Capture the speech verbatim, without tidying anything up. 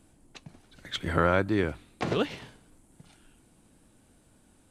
It's actually her idea. Really?